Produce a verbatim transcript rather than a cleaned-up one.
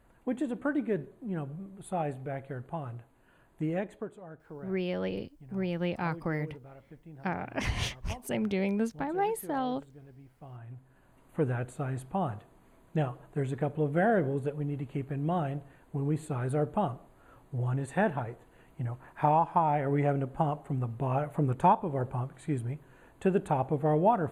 which is a pretty good, you know, sized backyard pond. The experts are correct. Really, you know, really awkward. Because uh, I'm doing this by myself. Is going to be fine for that size pond. Now, there's a couple of variables that we need to keep in mind when we size our pump. One is head height. You know, how high are we having to pump from the bottom, from the top of our pump, excuse me, to the top of our water